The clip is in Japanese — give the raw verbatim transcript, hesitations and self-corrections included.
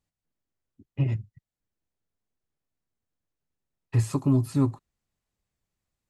ええ、鉄則も強く